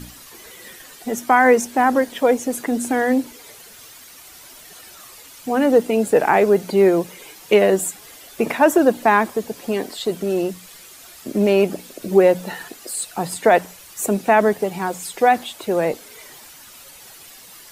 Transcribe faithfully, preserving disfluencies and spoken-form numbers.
As far as fabric choice is concerned, one of the things that I would do is, because of the fact that the pants should be made with a stretch, some fabric that has stretch to it,